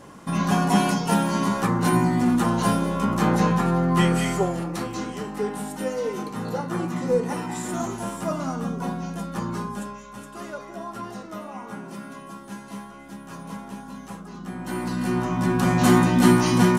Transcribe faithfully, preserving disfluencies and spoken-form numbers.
If only you could stay, that we could have some fun. Stay up all night long.